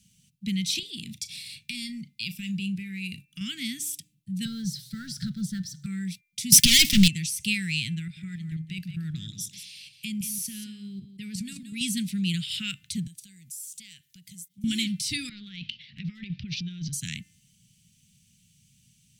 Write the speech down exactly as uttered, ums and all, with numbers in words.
been achieved. And if I'm being very honest, those first couple steps are too scary for me. They're scary and they're hard and they're big hurdles. And so there was no reason for me to hop to the third step because one and two are like, I've already pushed those aside.